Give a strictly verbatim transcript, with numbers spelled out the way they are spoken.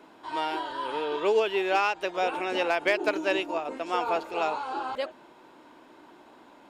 रोज़ रात बैठने जे लाइ बेहतर तरीक़ो आहे, तमामु फर्स्ट क्लास।